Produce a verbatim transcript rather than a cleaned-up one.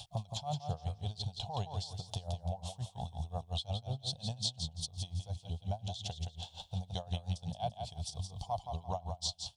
On the contrary, it is notorious that they are more frequently the representatives and instruments of the executive magistrate than the guardians and advocates of the popular rights.